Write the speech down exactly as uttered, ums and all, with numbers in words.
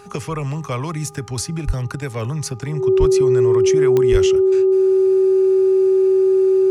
că fără munca lor este posibil ca în câteva luni să trăim cu toții o nenorocire uriașă.